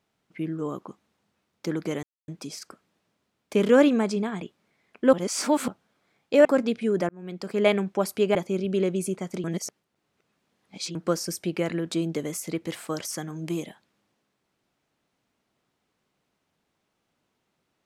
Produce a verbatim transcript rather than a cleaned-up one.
più il luogo, te lo garantisco. Terrori immaginari, lo soffo, e ancora di più dal momento che lei non può spiegare la terribile visitatrice. Non posso spiegarlo, Jane deve essere per forza non vera.